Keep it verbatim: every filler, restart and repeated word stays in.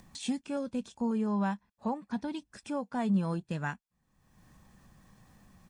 宗教的効用は、本カトリック教会においては、